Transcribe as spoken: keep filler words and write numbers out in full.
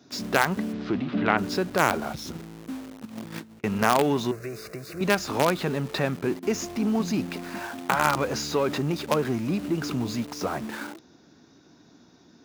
Dank für die Pflanze dalassen. Genauso wichtig wie das Räuchern im Tempel ist die Musik, aber es sollte nicht eure Lieblingsmusik sein,